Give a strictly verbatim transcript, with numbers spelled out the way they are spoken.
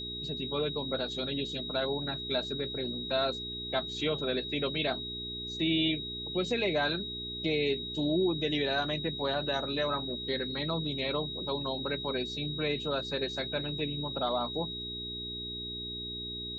ese tipo de conversaciones, yo siempre hago unas clases de preguntas capciosas del estilo, mira, si fuese legal que tú deliberadamente puedas darle a una mujer menos dinero que a un hombre por el simple hecho de hacer exactamente el mismo trabajo,